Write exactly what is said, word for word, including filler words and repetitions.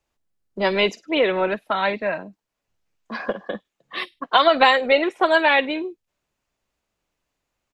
Ya mecbur yerim, orası ayrı. Ama ben benim sana verdiğim